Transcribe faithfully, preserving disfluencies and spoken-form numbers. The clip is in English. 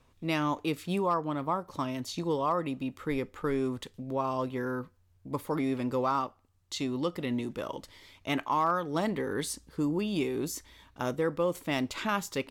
Now, if you are one of our clients, you will already be pre-approved while you're, before you even go out to look at a new build. And our lenders who we use, uh, they're both fantastic